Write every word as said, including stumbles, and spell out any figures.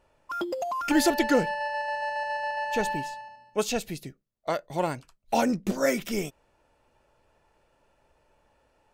Give me something good. Chess piece. What's chess piece do? Uh, hold on. Unbreaking.